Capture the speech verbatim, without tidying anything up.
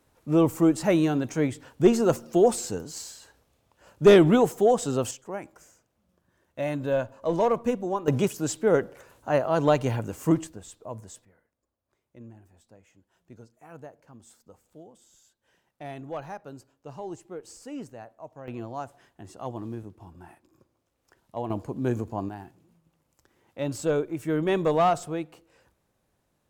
little fruits hanging on the trees. These are the forces. They're real forces of strength. And uh, a lot of people want the gifts of the Spirit. I, I'd like you to have the fruits of the, of the Spirit in manifestation, because out of that comes the force. And what happens, the Holy Spirit sees that operating in your life and says, I want to move upon that. I want to put, move upon that. And so if you remember last week,